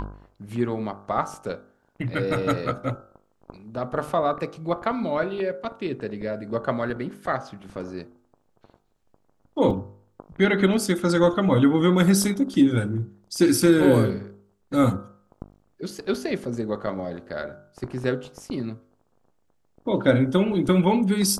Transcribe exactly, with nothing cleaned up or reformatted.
virou uma pasta, é, dá pra falar até que guacamole é patê, tá ligado? E guacamole é bem fácil de fazer. Pô, pior é que eu não sei fazer guacamole. Eu vou ver uma receita aqui, velho. Pô, Você. Ah, eu, se- eu sei fazer guacamole, cara. Se quiser, eu te ensino. pô, cara, então, então vamos ver isso